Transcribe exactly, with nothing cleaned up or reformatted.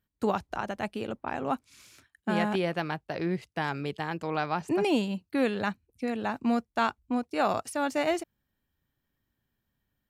tuottaa tätä kilpailua. Ja tietämättä yhtään mitään tulevasta. Niin, kyllä, kyllä. Mutta, mutta joo, se on se ensi...